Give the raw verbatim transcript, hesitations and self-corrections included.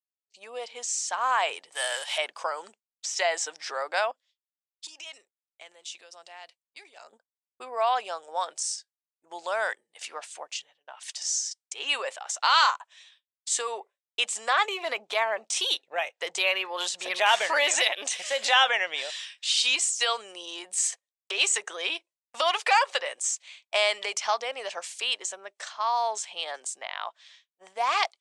You at his side, the head crone says of Drogo. He didn't. And then she goes on to add, you're young. We were all young once. You will learn if you are fortunate enough to stay with us. Ah! So it's not even a guarantee, right, that Dany will just be it's imprisoned. It's a job interview. She still needs, basically, a vote of confidence. And they tell Dany that her fate is in the Khal's hands now. That